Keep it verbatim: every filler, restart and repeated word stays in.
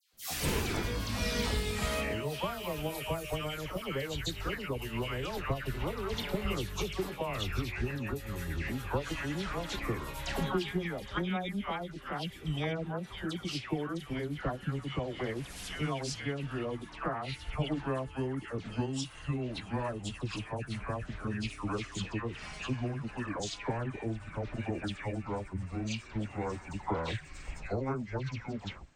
one oh five point nine F M at A M six thirty W M A L. Traffic and weather every ten minutes. Just in the fire. This is James Whitman with the East Traffic News Traffic Center. Virginia, three ninety-five, the crash from Moreland Street to the shoulder, daily crossing of the Beltway. In Alexandria, the crash, Telegraph Road at Rose Hill Drive will put the stopping traffic in each direction. So that is going to put it outside of the Capital Beltway, Telegraph, and Rose Hill Drive for the crash. All right, one control.